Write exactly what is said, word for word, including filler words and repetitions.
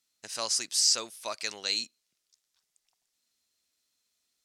I fell asleep so fucking late.